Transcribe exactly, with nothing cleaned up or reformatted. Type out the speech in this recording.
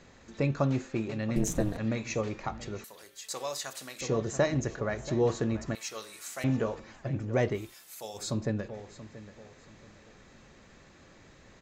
Think on your feet in an instant and make sure you capture the footage. So whilst you have to make sure the settings are correct, you also need to make sure that you're framed up and ready for something that